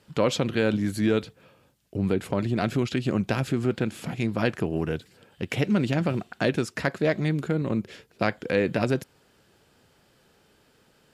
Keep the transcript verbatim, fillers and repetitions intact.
Deutschland realisiert, umweltfreundlich in Anführungsstrichen, und dafür wird dann fucking Wald gerodet. Hätte man nicht einfach ein altes Kackwerk nehmen können und sagt, ey, da setzt